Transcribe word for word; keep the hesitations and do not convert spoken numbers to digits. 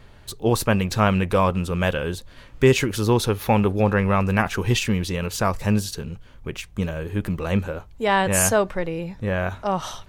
or spending time in the gardens or meadows, Beatrix was also fond of wandering around the Natural History Museum of South Kensington, which, you know, who can blame her? Yeah, it's yeah. so pretty. Yeah. Oh,